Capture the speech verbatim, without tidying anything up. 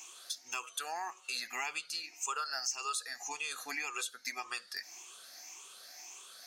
Nocturne y Gravity fueron lanzados en junio y julio respectivamente.